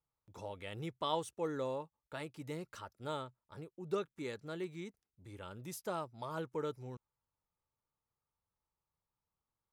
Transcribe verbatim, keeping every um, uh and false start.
घोग्यांनी पावस पडलो काय कितेंय खातना आनी उदक पियेतना लेगीत भिरांत दिसता माल पडत म्हूण.